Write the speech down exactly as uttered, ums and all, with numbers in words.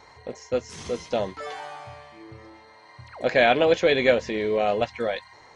That's, that's, that's dumb. Okay, I don't know which way to go, so you, uh, left or right?